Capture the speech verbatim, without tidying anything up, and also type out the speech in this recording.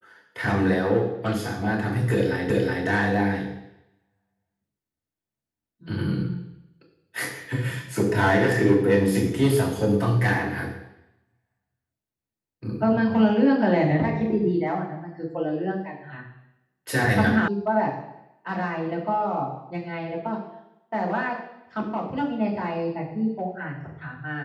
ทำแล้วมันสามารถทำให้เกิดรายเกิดรายได้ได้อืมสุดท้ายก็คือเป็นสิ่งที่สังคมต้องการครับอืมเออมันคนละเรื่องกันเลยนะถ้าคิดดีๆแล้วอันนั้นมันคือคนละเรื่องกันค่ะใช่ครับคำถามคิดว่าแบบอะไรแล้วก็ยังไงแล้วก็แต่ว่าคำตอบที่เรามีในใจจากที่พงษ์อ่านคำถามมา